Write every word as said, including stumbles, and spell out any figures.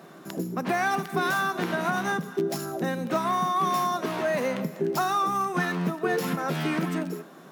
My girl found another and gone away. Oh, with the with my future.